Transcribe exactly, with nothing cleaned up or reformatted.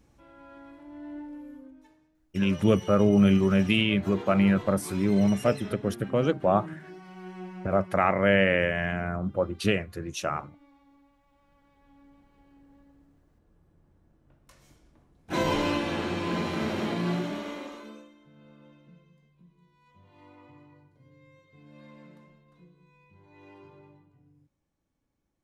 il due per uno il lunedì, due panini al prezzo di uno, fai tutte queste cose qua per attrarre un po' di gente, diciamo.